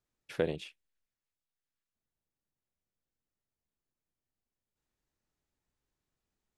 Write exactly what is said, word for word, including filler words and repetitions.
Diferente.